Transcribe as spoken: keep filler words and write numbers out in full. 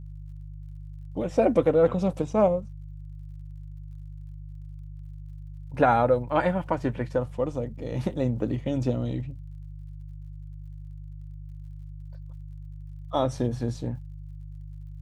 Puede ser, para cargar cosas pesadas. Claro, ah, es más fácil flexionar fuerza que la inteligencia, maybe. Ah, sí, sí, sí.